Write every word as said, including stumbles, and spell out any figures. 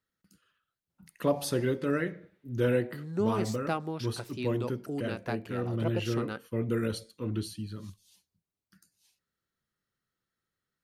Club secretary Derek no Barber was appointed caretaker manager for the rest of the season.